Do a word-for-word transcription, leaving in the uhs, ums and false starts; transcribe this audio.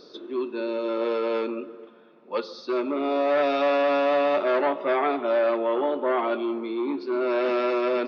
يسجدان والسماء رفعها ووضع الميزان